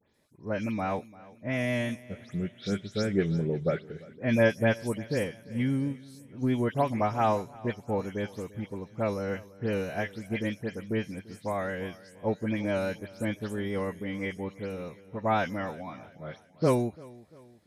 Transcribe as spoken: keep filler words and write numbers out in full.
letting them out, and give them a little backpack. And that that's what he said. You, we were talking about how difficult it is for people of color to actually get into the business as far as opening a dispensary or being able to provide marijuana. Right. So